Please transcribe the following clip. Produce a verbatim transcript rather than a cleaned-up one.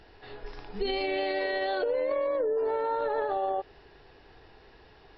Still